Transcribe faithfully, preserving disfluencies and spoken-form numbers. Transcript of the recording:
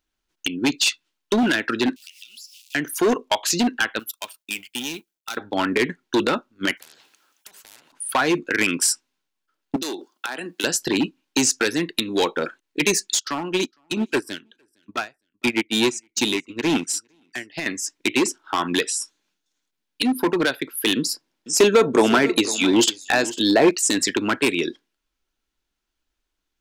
in which two nitrogen atoms and four oxygen atoms of E D T A are bonded to the metal to form five rings. Though iron plus three is present in water, it is strongly imprisoned by E D T A's chelating rings and hence it is harmless. In photographic films, silver bromide is used as light sensitive material.